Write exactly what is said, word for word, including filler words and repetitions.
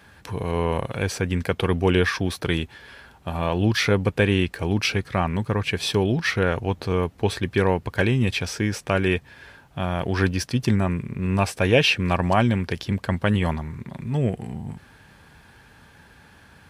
эс один, который более шустрый, лучшая батарейка, лучший экран. Ну, короче, все лучшее. Вот после первого поколения часы стали уже действительно настоящим, нормальным таким компаньоном. Ну,